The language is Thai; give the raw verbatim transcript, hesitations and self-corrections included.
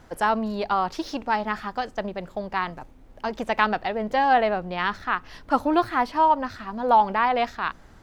จะมีเอ่อที่คิดไว้นะคะก็จะมีเป็นโครงการแบบกิจกรรมแบบแอดเวนเจอร์อะไรแบบนี้ค่ะเผื่อคุณลูกค้าชอบนะคะมาลองได้เลยค่ะ